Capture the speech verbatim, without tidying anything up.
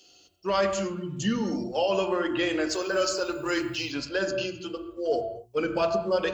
try to redo all over again. And so let us celebrate Jesus. Let's give to the poor, in particular the